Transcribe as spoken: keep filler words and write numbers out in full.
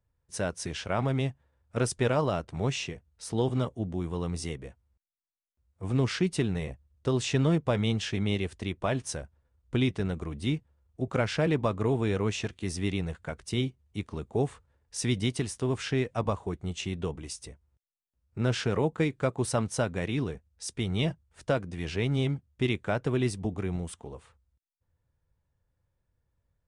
ассоциации шрамами, распирало от мощи, словно у буйвола Мзебе. Внушительные, толщиной по меньшей мере в три пальца, плиты на груди украшали багровые росчерки звериных когтей и клыков, свидетельствовавшие об охотничьей доблести. На широкой, как у самца гориллы, спине в такт движением перекатывались бугры мускулов.